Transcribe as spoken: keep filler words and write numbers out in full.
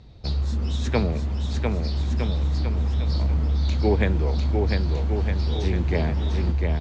しかもしかもしかもしかもしかも気候変動気候変動気候変動人権人権